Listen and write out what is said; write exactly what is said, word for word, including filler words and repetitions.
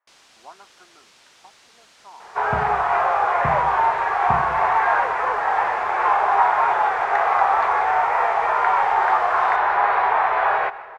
one of the most popular songs.